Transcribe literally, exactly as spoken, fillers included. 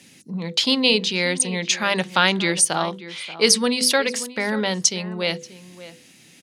in your teenage years and you're trying to find yourself is when you start experimenting with